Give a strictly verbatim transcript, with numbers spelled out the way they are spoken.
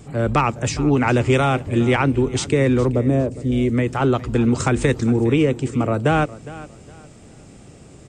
بعض الشؤون على غرار اللي عنده إشكال ربما فيما يتعلق بالمخالفات المرورية كيف ما الرادار.